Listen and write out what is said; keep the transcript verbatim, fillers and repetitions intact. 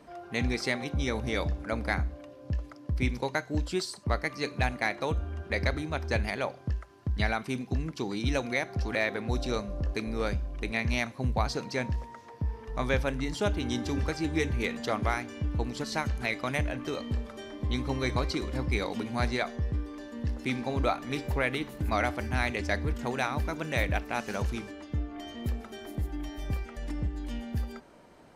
nên người xem ít nhiều hiểu, đồng cảm. Phim có các cú twist và cách dựng đan cài tốt để các bí mật dần hé lộ. Nhà làm phim cũng chú ý lồng ghép chủ đề về môi trường, tình người, tình anh em không quá sượng chân. Còn về phần diễn xuất thì nhìn chung các diễn viên thể hiện tròn vai, không xuất sắc hay có nét ấn tượng, nhưng không gây khó chịu theo kiểu bình hoa di động. Phim có một đoạn mid credit mở ra phần hai để giải quyết thấu đáo các vấn đề đặt ra từ đầu phim.